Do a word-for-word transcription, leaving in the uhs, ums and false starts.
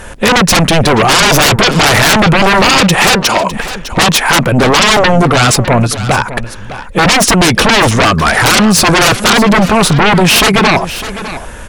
In attempting to rise, I put my hand upon a large hedgehog, which happened to lie along the grass upon its back. It instantly closed round my hand, so that I found it impossible to shake it off.